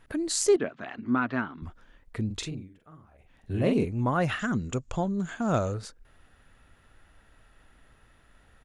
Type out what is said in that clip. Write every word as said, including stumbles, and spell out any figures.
Consider then, madame, continued I, laying my hand upon hers,